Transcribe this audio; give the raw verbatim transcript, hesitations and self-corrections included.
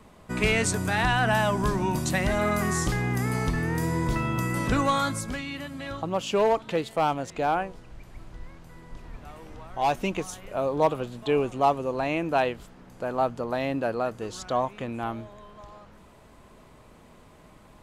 Cares about our rural towns. Who wants meat and milk? I'm not sure what keeps farmers going. I think it's a lot of it to do with love of the land. They've they love the land, they love their stock, and um,